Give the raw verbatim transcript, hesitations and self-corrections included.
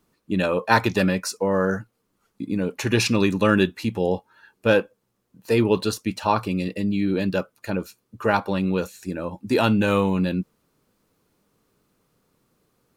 you know, academics or, you know, traditionally learned people, but they will just be talking and, and you end up kind of grappling with, you know, the unknown and